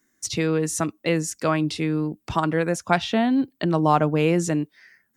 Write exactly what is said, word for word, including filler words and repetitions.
too is some is going to ponder this question in a lot of ways. And